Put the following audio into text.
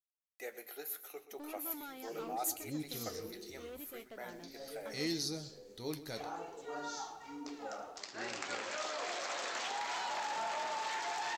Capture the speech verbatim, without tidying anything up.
Der Begriff Kryptographie wurde maßgeblich von William Friedman geprägt. Elsa Tolkien.